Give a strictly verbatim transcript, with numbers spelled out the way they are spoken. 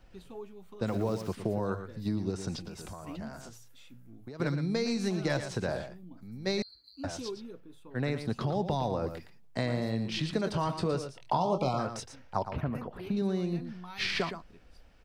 than it was before you listened to this podcast. We have an amazing guest today. Amazing guest. Her name's Nicole Bollig, and she's going to talk to us all about alchemical healing,